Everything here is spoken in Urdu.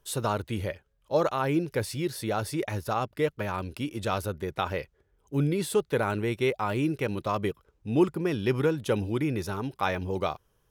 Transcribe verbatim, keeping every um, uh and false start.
صدارتی ہے اور آئین کثیر سیاسی احزاب کے قیام کی اجازت دیتا ہے۔ انیس سو ترانوے کے آئین کے مطابق ملک میں لبرل جمہوری نظام قائم ہوگا۔